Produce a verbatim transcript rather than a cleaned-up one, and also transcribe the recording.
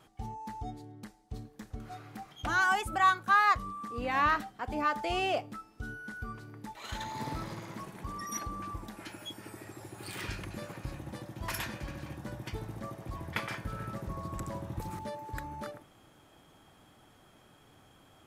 Ma, Ois berangkat. Iya, hati-hati.